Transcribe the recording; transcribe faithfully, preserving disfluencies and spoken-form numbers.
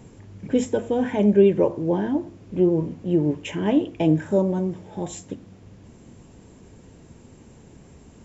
Christopher Henry Rothwell, Leu Yew Chye and Herman Hochstadt.